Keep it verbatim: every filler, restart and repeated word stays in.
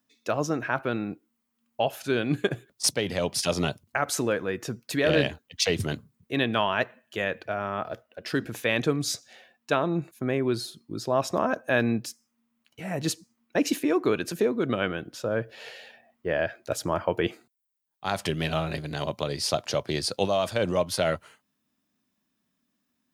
doesn't happen often. Speed helps, doesn't it? Absolutely. To to be able yeah, to achievement in a night get uh, a, a troop of phantoms done for me was was last night, and yeah, it just makes you feel good. It's a feel good moment. So yeah, that's my hobby. I have to admit, I don't even know what bloody slap chop is. Although I've heard Rob say